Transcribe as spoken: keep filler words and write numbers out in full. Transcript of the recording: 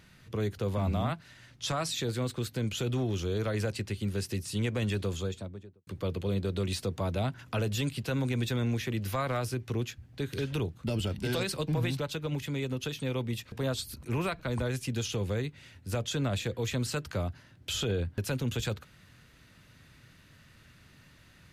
projektowana. Czas się w związku z tym przedłuży, realizacji tych inwestycji. Nie będzie do września, będzie do, prawdopodobnie do, do listopada, ale dzięki temu nie będziemy musieli dwa razy pruć tych y, dróg. Dobrze. I to jest odpowiedź, mm-hmm. dlaczego musimy jednocześnie robić, ponieważ rura kanalizacji deszczowej zaczyna się osiemsetka przy centrum przesiadkowym